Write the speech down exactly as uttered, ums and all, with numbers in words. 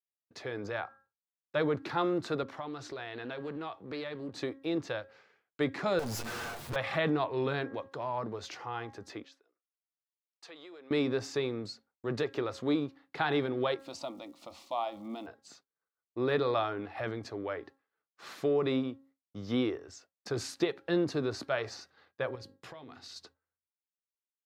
it turns out. They would come to the promised land and they would not be able to enter because they had not learnt what God was trying to teach them. To you and me, this seems ridiculous. We can't even wait for something for five minutes, let alone having to wait forty years to step into the space that was promised